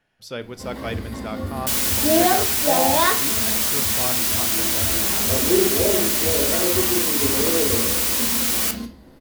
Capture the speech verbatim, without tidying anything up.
Website woodstock vitamins dot com. Check out all the extra fun content.